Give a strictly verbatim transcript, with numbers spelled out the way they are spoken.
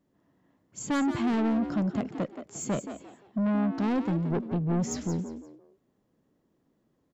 Some parent contacted said more guidance would be useful.